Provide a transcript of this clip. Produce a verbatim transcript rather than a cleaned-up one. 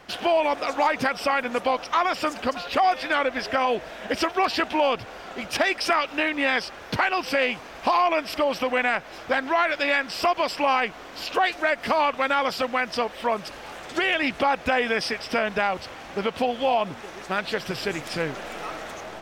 Ball on the right-hand side in the box. Alisson comes charging out of his goal. It's a rush of blood. He takes out Nunez. Penalty. Haaland scores the winner. Then right at the end, Szoboszlai. Straight red card when Alisson went up front. Really bad day this, it's turned out. Liverpool one, Manchester City two.